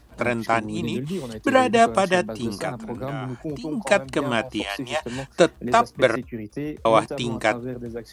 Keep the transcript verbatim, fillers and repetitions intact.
rentan ini berada pada tingkat rendah. Tingkat kematiannya tetap bawah tingkat